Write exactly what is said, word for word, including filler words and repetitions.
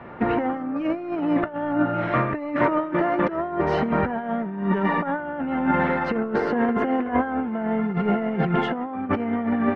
就算再浪漫也有终点。